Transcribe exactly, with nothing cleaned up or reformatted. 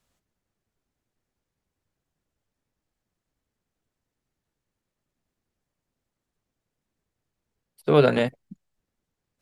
そうだね。